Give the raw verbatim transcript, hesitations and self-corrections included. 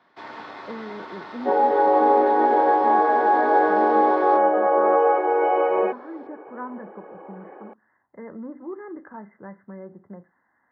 Daha önce Kur'an'da çok okumuştum. E, mecburen bir karşılaşmaya gitmek